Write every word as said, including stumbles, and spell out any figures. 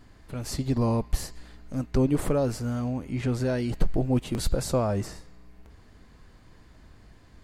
Francide Lopes, Antônio Frazão e José Ayrton por motivos pessoais.